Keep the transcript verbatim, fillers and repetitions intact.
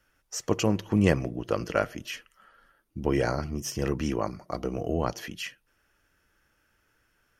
"Z początku nie mógł tam trafić, bo ja nic nie robiłam, aby mu ułatwić."